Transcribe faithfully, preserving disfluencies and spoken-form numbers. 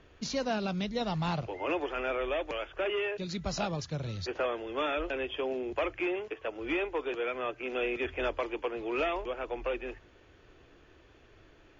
de l'Ametlla de Mar. Pues bueno, pues han arreglado por las calles. ¿Qué les pasaba a los carrers? Estaban muy mal. Han hecho un parking, que está muy bien, porque el verano aquí no hay esquina parque por ningún lado. Vas a comprar y tienes